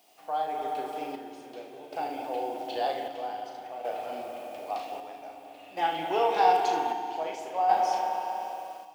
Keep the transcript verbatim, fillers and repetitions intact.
try to get their fingers through that little tiny hole of jagged glass to try to unlock the window. Now you will have to replace the glass.